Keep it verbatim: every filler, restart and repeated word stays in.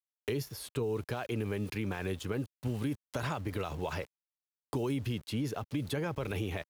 اس store کا inventory management پوری طرح بگڑا ہوا ہے۔ کوئی بھی چیز اپنی جگہ پر نہیں ہے